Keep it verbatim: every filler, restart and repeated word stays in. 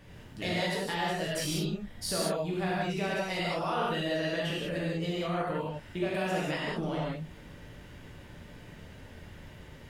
Yeah. And that's just as a team. So you have these guys, and a lot of them, as I mentioned in, in the article, you got guys like Matt McGloin.